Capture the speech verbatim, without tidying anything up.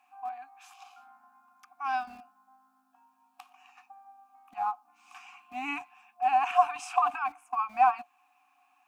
Weil, ähm, ja, nee, äh, habe ich schon Angst vor mehr.